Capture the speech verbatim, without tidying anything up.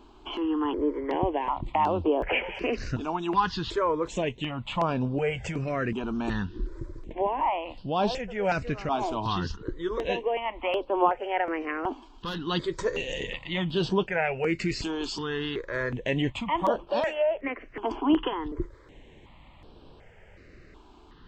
who you might need to know about. That would be okay. You know, when you watch the show, it looks like you're trying way too hard to get a man. Why? Why should you have to try so hard? You look I'm going on dates and walking out of my house. But, like, you're, t- you're just looking at it way too seriously, and, and you're too... I'm per- thirty-eight next to this weekend.